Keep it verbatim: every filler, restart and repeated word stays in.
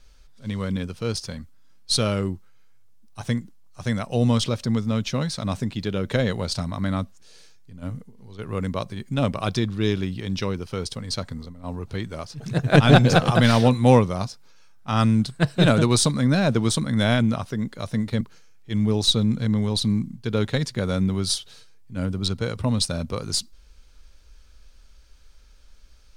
anywhere near the first team. So I think I think that almost left him with no choice, and I think he did okay at West Ham. I mean, I, you know, was it running back the no? But I did really enjoy the first twenty seconds. I mean, I'll repeat that. And I mean, I want more of that. And you know, there was something there. There was something there, and I think I think him in Wilson, him and Wilson did okay together, and there was, you know, there was a bit of promise there. But there's